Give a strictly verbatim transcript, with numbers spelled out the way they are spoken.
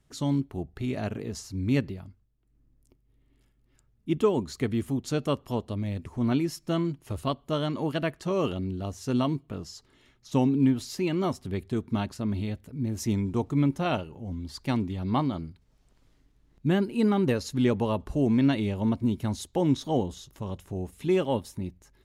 på P R S Media. Idag ska vi fortsätta att prata med journalisten, författaren och redaktören Lasse Lampes, som nu senast väckte uppmärksamhet med sin dokumentär om Skandiamannen. Men innan dess vill jag bara påminna er om att ni kan sponsra oss för att få fler avsnitt